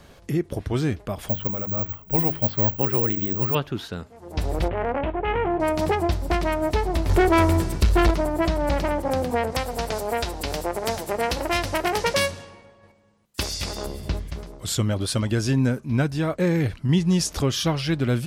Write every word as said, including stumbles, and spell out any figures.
Et proposé par François Malabave. Bonjour François. Bonjour Olivier, bonjour à tous. Au sommaire de ce magazine, Nadia Hay, ministre chargée de la vie